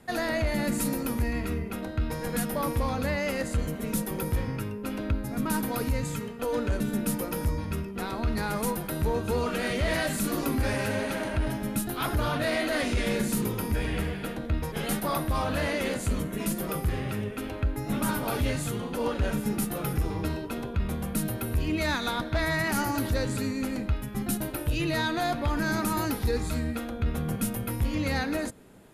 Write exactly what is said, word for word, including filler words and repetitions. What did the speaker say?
Il y a la paix en Jésus, il y a le bonheur en Jésus, il y a le